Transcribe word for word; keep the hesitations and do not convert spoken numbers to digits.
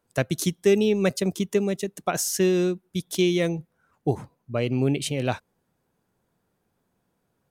Tapi kita ni macam kita macam terpaksa fikir yang oh Bayern Munich ni lah